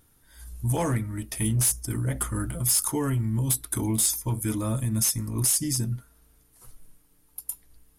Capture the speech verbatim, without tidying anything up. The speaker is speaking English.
Waring retains the record of scoring most goals for Villa in a single season.